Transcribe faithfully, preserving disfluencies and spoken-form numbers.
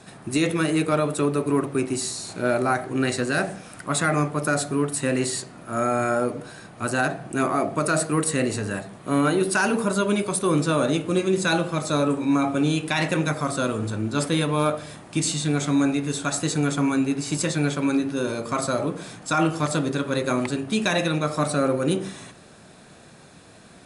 जेठमा एक अरब चौध करोड पैंतीस लाख उन्नाइस हजार, अषाढमा पचास करोड छयालिस हजार पचास करोड छयालिस हजार। यो चालु खर्च पनि कस्तो हुन्छ भने कुनै पनि चालु खर्चहरूमा पनि कार्यक्रमका खर्चहरू हुन्छन्। जस्तै अब कृषिसँग सम्बन्धित, स्वास्थ्यसँग सम्बन्धित, शिक्षासँग सम्बन्धित खर्चहरू चालु खर्चभित्र परेका हुन्छन्। ती कार्यक्रमका खर्चहरू पनि